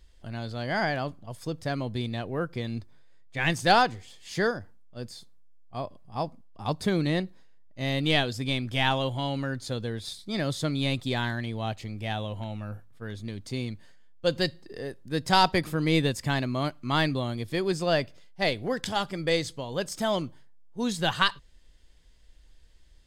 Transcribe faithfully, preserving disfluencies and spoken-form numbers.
And I was like, all right, I'll I'll flip to M L B Network and Giants Dodgers. Sure, let's. I'll I'll I'll tune in. And yeah, it was the game Gallo homered, so there's you know some Yankee irony watching Gallo homer for his new team. But the uh, the topic for me that's kind of mo- mind blowing. If it was like, hey, we're talking baseball, let's tell them who's the hot.